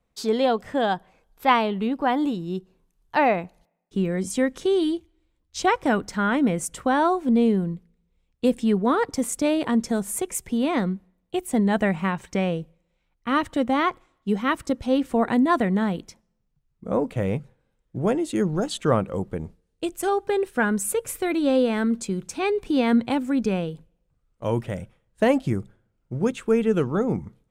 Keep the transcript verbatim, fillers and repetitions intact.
十六课在旅馆里二 Here's your key. Checkout time is twelve noon. If you want to stay until six p.m., it's another half day. After that, you have to pay for another night. Okay. When is your restaurant open? It's open from six thirty a.m. to ten p.m. every day. Okay. Thank you. Which way to the room?